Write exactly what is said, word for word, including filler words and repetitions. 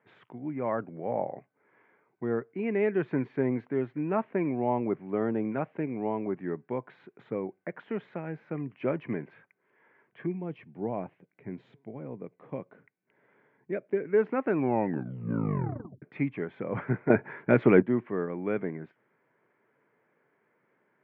Schoolyard Wall, where Ian Anderson sings, "There's nothing wrong with learning, nothing wrong with your books, so exercise some judgment. Too much broth can spoil the cook." Yep, there, there's nothing wrong with a teacher, so that's what I do for a living, is